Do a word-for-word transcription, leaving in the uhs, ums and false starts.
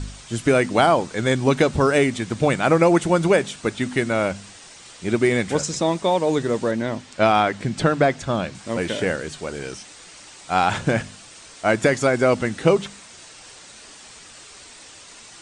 Just be like, wow, and then look up her age at the point. I don't know which one's which, but you can, uh, it'll be an interesting. What's the song called? I'll look it up right now. Uh, Can Turn Back Time by okay. Cher is what it is. Uh, all right, text line's open. Coach